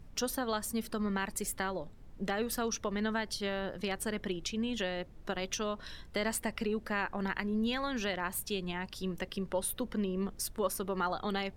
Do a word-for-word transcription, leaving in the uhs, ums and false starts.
Čo sa vlastne v tom marci stalo? Dajú sa už pomenovať viaceré príčiny, že prečo teraz tá krivka, ona ani nie len, že rastie nejakým takým postupným spôsobom, ale ona je